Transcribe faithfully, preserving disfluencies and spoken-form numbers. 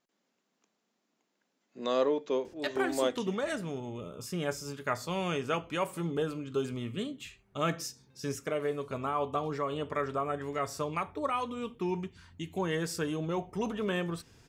Naruto Uzumaki. É pra isso tudo mesmo? Assim, essas indicações? É o pior filme mesmo de dois mil e vinte? Antes, se inscreve aí no canal, dá um joinha para ajudar na divulgação natural do YouTube e conheça aí o meu clube de membros.